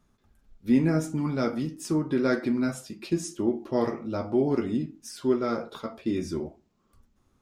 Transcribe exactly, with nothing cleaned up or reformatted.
Venas nun la vico de la gimnastikisto por labori sur la trapezo.